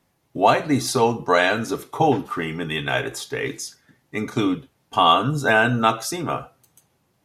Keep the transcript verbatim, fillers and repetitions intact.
Widely sold brands of cold cream in the United States include Pond's and Noxzema.